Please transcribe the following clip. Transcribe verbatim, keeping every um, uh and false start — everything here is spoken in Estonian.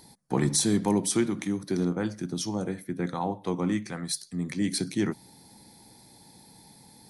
Politsei palub sõidukijuhtidel vältida suverehvidega autoga liiklemist ning liigset kiirust.